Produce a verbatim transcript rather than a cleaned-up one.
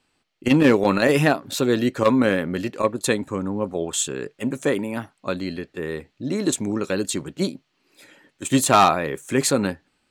Inden jeg runder af her, så vil jeg lige komme med, med lidt opdatering på nogle af vores øh, anbefalinger og lige lidt øh, lille smule relativ værdi. Hvis vi tager øh, flexerne